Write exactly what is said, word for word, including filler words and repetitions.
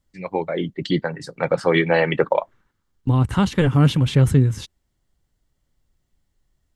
の方がいいって聞いたんですよ。なんかそういう悩みとかは。まあ確かに話もしやすいですし。